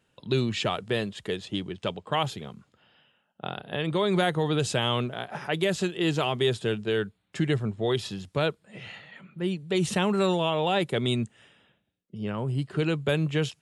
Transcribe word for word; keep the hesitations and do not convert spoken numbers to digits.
Lou shot Vince because he was double-crossing him. Uh, and going back over the sound, I guess it is obvious that they're two different voices, but they they sounded a lot alike. I mean, you know, he could have been just